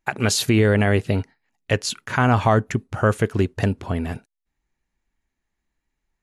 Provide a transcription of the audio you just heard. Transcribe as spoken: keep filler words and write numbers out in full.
atmosphere and everything, it's kind of hard to perfectly pinpoint it.